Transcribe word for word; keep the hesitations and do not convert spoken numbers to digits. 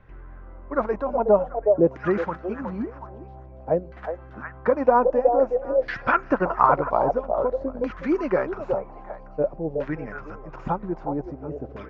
Oder vielleicht auch mal das Let's Play von Ingi. Ein, ein Kandidat, der etwas entspannteren Art und Weise und trotzdem nicht weniger interessant. Äh, apropos weniger interessant. Interessant wird wohl jetzt die nächste Folge.